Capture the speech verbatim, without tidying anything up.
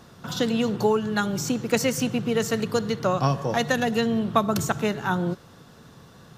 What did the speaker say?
Actually, yung goal ng C P, kasi C P P na sa likod nito, Opo. ay talagang pabagsakin ang